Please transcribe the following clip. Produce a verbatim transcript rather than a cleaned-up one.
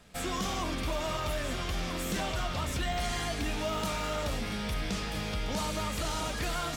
Судьбой все до последнего. Глаза закрыты.